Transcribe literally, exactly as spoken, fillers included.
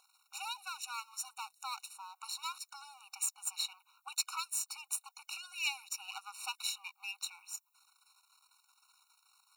Jean Valjean was of that thoughtful but not gloomy disposition which constitutes the peculiarity of affectionate natures.